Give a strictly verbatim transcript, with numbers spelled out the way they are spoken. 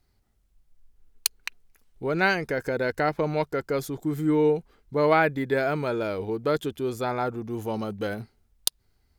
Wona ŋkeke ɖeka ƒe mɔkeke sukuviwo be woaɖi ɖe eme le hodoatsotso zã la ɖuɖu vɔ megbe.